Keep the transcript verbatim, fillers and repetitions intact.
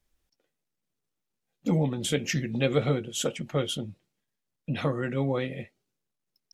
The woman said she had never heard of such a person, and hurried away.